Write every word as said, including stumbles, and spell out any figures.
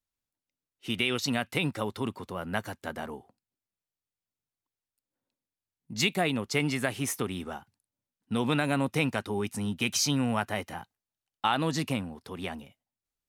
秀吉が天下を取ることはなかっただろう。次回のチェンジ・ザ・ヒストリーは信長の天下統一に激震を与えたあの事件を取り上げ、